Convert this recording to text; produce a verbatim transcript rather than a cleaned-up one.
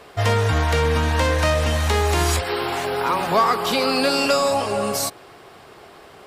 I'm walking alone.